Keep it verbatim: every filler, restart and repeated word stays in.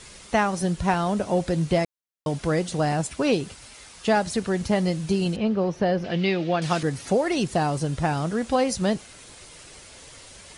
thousand pound open deck bridge last week. Job Superintendent Dean Ingle says a new one hundred forty thousand pound replacement